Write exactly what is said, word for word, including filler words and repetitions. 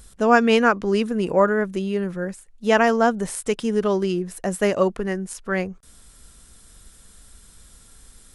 Though I may not believe in the order of the universe, yet I love the sticky little leaves as they open in spring.